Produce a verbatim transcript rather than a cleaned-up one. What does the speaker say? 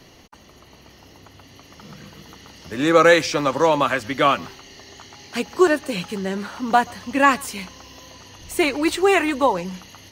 The liberation of Roma has begun. I could have taken them, but grazie. Say, which way are you going?